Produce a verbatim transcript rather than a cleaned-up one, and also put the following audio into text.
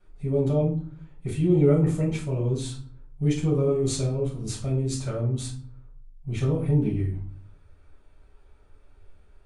He went on, "If you and your own French followers wish to avail yourselves of the Spaniards' terms, we shall not hinder you."